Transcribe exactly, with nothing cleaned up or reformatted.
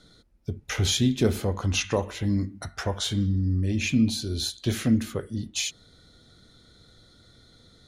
The procedure for constructing approximations is different for each.